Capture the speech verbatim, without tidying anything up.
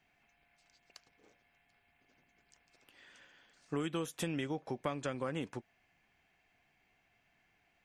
로이드 오스틴 미국 국방장관이 북